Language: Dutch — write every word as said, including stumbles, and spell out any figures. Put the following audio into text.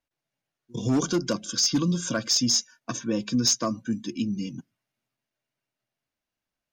We hoorden dat verschillende fracties afwijkende standpunten innemen.